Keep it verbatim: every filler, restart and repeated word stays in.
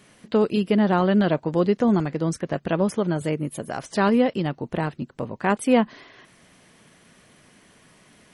и генерален раководител на Македонската православна заедница за Австралија, инаку правник по вокација.